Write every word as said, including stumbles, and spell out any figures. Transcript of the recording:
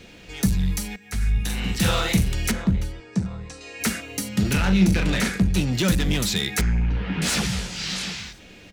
Radio Internet, enjoy the music.